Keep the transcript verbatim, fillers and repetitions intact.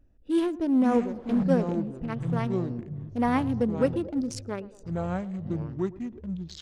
He has been noble and good in his past life, and I have been wicked and disgraced. And I have been wicked and disgraced.